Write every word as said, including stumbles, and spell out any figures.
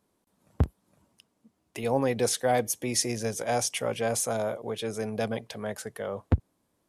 The only described species is S. trojesa, which is endemic to Mexico.